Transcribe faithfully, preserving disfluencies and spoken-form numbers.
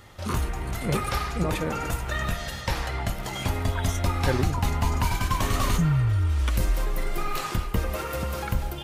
Not sure. Hello.